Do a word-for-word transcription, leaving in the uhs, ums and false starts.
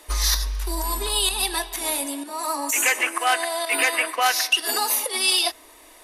Pour oublier ma peine immense, je veux m'enfuir.